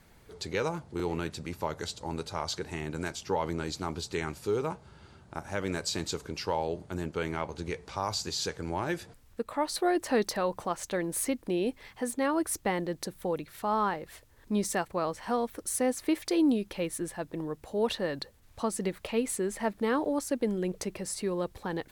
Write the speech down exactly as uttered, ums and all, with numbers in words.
Together, we all need to be focused on the task at hand, and that's driving these numbers down further, uh, having that sense of control, and then being able to get past this second wave. The Crossroads Hotel cluster in Sydney has now expanded to forty-five. New South Wales Health says fifteen new cases have been reported. Positive cases have now also been linked to Casula Planet